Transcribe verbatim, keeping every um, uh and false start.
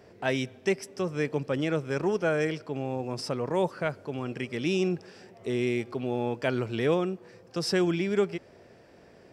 Hay textos de compañeros de ruta de él, como Gonzalo Rojas, como Enrique Lin, eh, como Carlos León. Entonces es un libro que